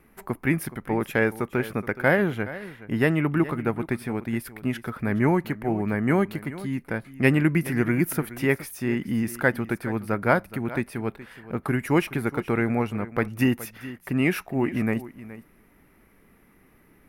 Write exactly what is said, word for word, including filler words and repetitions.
в принципе, получается точно такая же. И я не люблю, когда вот эти вот есть в книжках намеки, полунамеки какие-то. Я не любитель рыться в тексте и искать вот эти вот загадки, вот эти вот крючочки, за которые можно поддеть книжку и найти